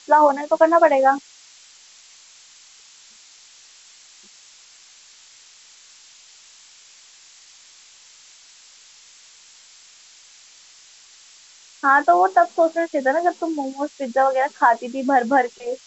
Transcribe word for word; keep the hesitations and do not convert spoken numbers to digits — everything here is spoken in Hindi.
फैसला होना है तो करना पड़ेगा। हाँ तो वो तब सोचना चाहिए था ना, जब तुम मोमोज पिज्जा वगैरह खाती थी भर भर के।